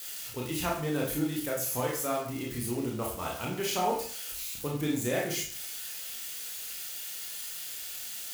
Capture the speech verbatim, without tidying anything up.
Und ich habe mir natürlich ganz folgsam die Episode nochmal angeschaut und bin sehr gespannt.